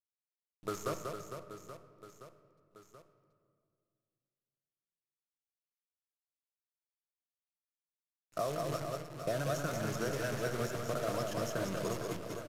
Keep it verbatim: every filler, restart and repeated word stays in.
بالظبط بالظبط بالظبط بالظبط بالظبط. اه والله، يعني انا مثلا بالنسبه لي انا دلوقتي مثلا اتفرج على ماتش مثلا اوروبي،